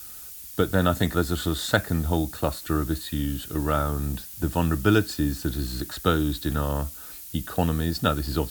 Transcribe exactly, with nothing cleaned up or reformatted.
But then I think there's a sort of second whole cluster of issues around the vulnerabilities that is exposed in our economies. Now, this is